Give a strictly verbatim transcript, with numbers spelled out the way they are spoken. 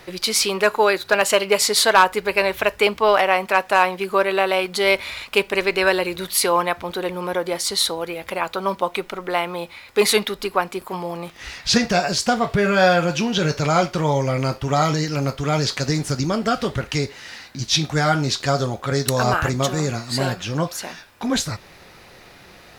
il vice sindaco e tutta una serie di assessorati, perché nel frattempo era entrata in vigore la legge che prevedeva la riduzione appunto del numero di assessori, ha creato non pochi problemi, penso in tutti quanti i comuni. Senta, stava per raggiungere tra l'altro la naturale, la naturale scadenza di mandato, perché i cinque anni scadono credo a, a maggio, primavera, a sì, maggio, no? Sì. Come sta?